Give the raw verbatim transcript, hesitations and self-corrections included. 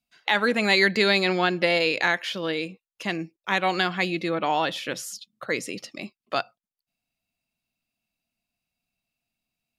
everything that you're doing in one day actually can, I don't know how you do it all. It's just crazy to me, but.